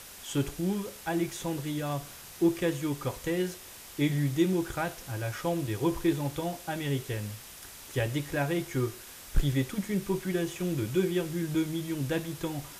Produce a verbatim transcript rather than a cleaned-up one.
se trouve Alexandria Ocasio-Cortez, élue démocrate à la Chambre des représentants américaine, qui a déclaré que priver toute une population de deux virgule deux millions d'habitants